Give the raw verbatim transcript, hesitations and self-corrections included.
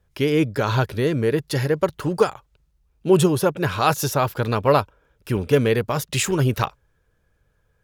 کہ ایک گاہک نے میرے چہرے پر تھوکا۔ مجھے اسے اپنے ہاتھ سے صاف کرنا پڑا کیونکہ میرے پاس ٹشو نہیں تھا۔